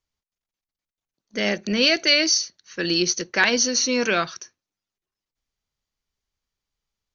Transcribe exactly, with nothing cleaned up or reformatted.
Dêr't neat is, ferliest de keizer syn rjocht.